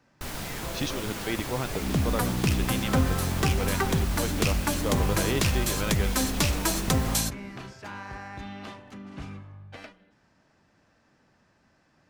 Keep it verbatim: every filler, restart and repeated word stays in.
Sisuliselt veidi kohendatud kodakondsus ja niinimetatud varianti poistirahvus ka vähe eesti ja venekeelsus.